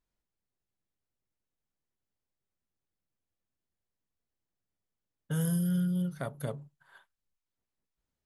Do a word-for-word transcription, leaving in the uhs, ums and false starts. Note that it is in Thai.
เออครับครับ